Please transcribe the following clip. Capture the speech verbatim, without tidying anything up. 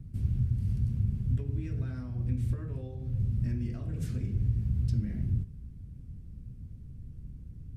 but we allow infertile and the elderly to marry.